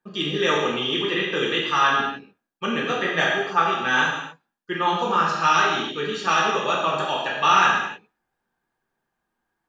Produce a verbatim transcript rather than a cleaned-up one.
ต้องกินให้เร็วกว่านี้เพื่อจะได้ตื่นได้ทันมันเหมือนก็เป็นแบบทุกครั้งอีกนะคือน้องก็มาช้าอีกโดยที่ช้าที่แบบว่าตอนจะออกจากบ้าน